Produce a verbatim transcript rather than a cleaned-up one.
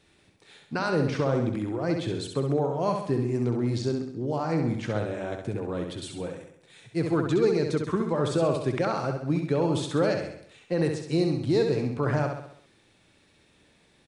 Not in trying to be righteous, but more often in the reason why we try to act in a righteous way. If we're doing it to prove ourselves to God, we go astray. And it's in giving, perhaps